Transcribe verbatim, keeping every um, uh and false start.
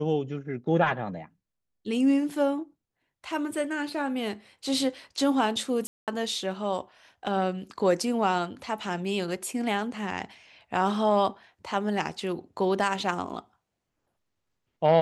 候就是勾搭上的呀？凌云峰，他们在那上面，就是甄嬛出家的时候，嗯，果郡王他旁边有个清凉台，然后他们俩就勾搭上了。哦